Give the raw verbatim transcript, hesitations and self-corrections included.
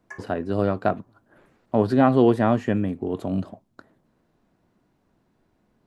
才之后要干嘛？哦我是跟他说我想要选美国总统。